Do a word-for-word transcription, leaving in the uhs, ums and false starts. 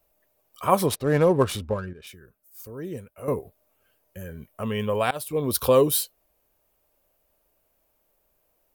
House's three and oh versus Barney this year. three and oh. And, I mean, the last one was close.